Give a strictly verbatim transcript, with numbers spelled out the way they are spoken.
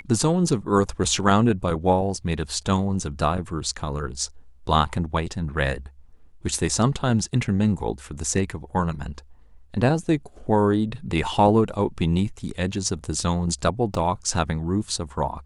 The zones of Earth were surrounded by walls made of stones of diverse colors, black and white and red, which they sometimes intermingled for the sake of ornament, and as they quarried, they hollowed out beneath the edges of the zones double docks having roofs of rock.